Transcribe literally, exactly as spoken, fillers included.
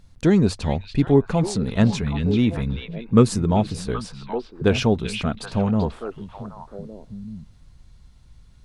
During this talk, people were constantly entering and leaving, most of them officers, their shoulder straps torn off.